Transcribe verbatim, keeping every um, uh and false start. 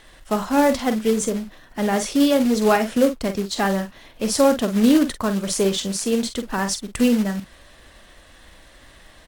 for Herd had risen, and as he and his wife looked at each other, a sort of mute conversation seemed to pass between them.